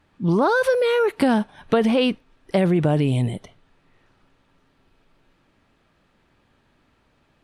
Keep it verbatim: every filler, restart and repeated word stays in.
love America, but hate everybody in it.